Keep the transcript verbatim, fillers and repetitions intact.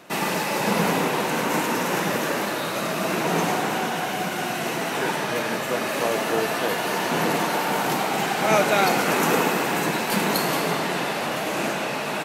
爆炸。